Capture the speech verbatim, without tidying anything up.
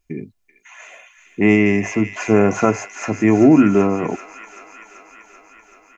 Et ce- ça, ça, ça déroule euh,